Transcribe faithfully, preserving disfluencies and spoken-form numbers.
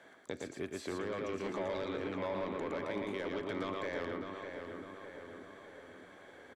It's, it's a real judgment call in the moment, but I think, yeah, with the knockdown,